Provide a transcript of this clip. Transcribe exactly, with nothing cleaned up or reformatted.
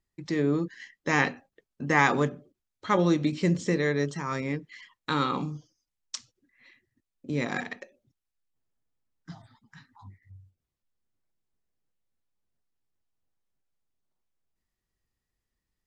do that that would probably be considered Italian. Um, yeah.